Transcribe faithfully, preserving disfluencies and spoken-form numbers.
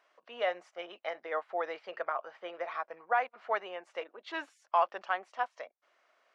the end state, and therefore they think about the thing that happened right before the end state, which is oftentimes testing.